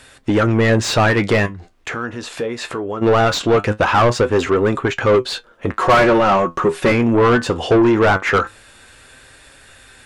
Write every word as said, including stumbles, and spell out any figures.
The young man sighed again, turned his face for one last look at the house of his relinquished hopes, and cried aloud profane words of holy rapture.